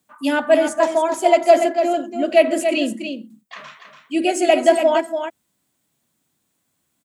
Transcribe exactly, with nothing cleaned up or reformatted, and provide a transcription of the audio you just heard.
यहाँ पर इसका फॉन्ट सेलेक्ट कर सकते हो. Look at the screen. You can select the font.